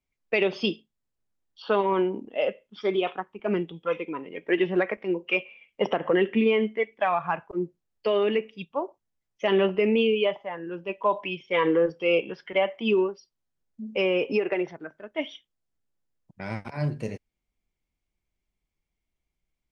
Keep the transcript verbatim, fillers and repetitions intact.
pero sí, son, eh, sería prácticamente un project manager, pero yo soy la que tengo que estar con el cliente, trabajar con todo el equipo, sean los de media, sean los de copy, sean los de los creativos, eh, y organizar la estrategia. Ah, interesante.